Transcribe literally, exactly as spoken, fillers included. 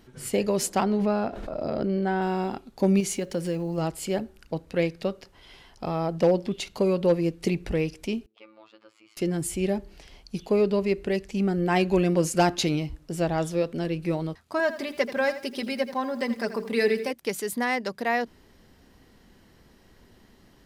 Сега останува на Комисијата за евалуација од проектот да одлучи кој од овие три проекти ќе може да се финансира и кој од овие проекти има најголемо значење за развојот на регионот. Кој од трите проекти ќе биде понуден како приоритет ќе се знае до крајот